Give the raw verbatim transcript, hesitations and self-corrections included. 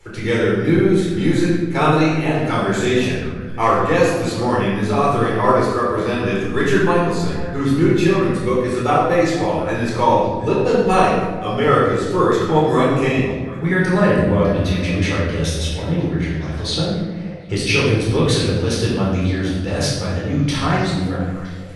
Put together news, music, comedy, and conversation. Our guest this morning is author and artist representative Richard Michelson, whose new children's book is about baseball and is called Lipman Pike, America's First Home Run King. We are delighted to welcome to Jewish Art guest this morning, Richard Michelson. His children's books have been listed among the year's best by the New Times New Roman.